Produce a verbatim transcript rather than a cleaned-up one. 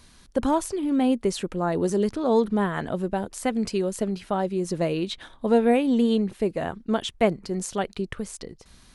The parson who made this reply was a little old man of about seventy or seventy-five years of age, of a very lean figure, much bent and slightly twisted.